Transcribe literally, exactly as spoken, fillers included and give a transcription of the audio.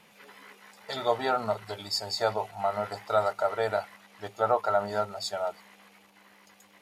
El gobierno del licenciado Manuel Estrada Cabrera declaró calamidad nacional.